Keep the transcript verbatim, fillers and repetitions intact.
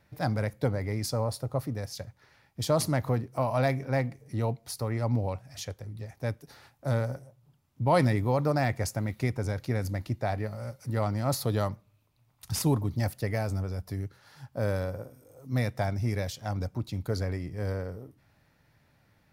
Emberek tömegei szavaztak a Fideszre. És azt meg, hogy a leg, legjobb sztori a MOL esete, ugye. Tehát uh, Bajnai Gordon elkezdte még kétezer-kilencben kitárgyalni azt, hogy a Szurgut-Nyeftye gáznevezetű uh, méltán híres, ám de Putyin közeli uh,